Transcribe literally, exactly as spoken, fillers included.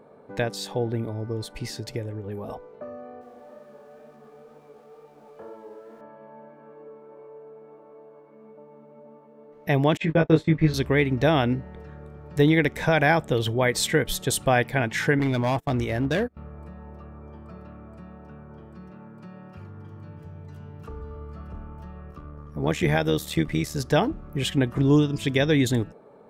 that's holding all those pieces together really well. And once you've got those few pieces of grating done, then you're going to cut out those white strips just by kind of trimming them off on the end there. And once you have those two pieces done, you're just going to glue them together using